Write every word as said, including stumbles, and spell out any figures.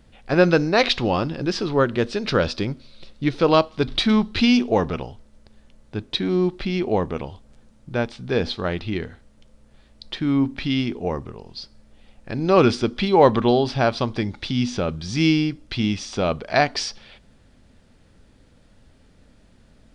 And then the next one, and this is where it gets interesting, you fill up the two p orbital. The two p orbital. That's this right here. two p orbitals. And notice the p orbitals have something p sub z, p sub x.